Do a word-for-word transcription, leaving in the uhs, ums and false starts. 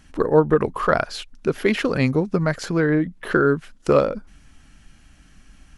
orbital crest, the facial angle, the maxillary curve, the